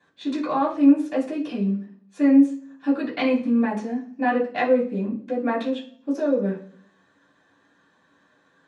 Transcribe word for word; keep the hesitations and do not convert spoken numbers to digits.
She took all things as they came, since how could anything matter now that everything that mattered was over?